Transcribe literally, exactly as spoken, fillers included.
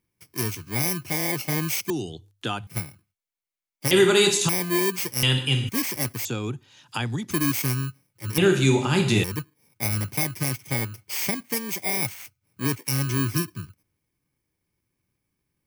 is ron paul homeschool dot com. Hey everybody, it's Tom Woods, and in this episode, I'm reproducing an interview I did on a podcast called Something's Off with Andrew Heaton.